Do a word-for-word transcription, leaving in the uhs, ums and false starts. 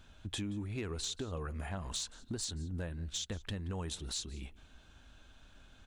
to hear a stir in the house, listened, then stepped in noiselessly.